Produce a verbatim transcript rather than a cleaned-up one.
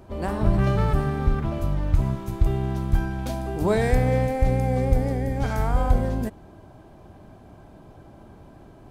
Now, where